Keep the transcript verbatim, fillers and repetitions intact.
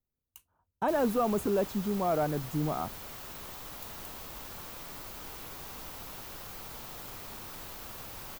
Ana zuwa masallacin Juma'a ranar Juma'a.